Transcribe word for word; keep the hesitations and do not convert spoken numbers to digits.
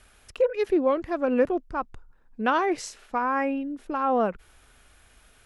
Ask him if he won't have a little pup. Nice, fine flower.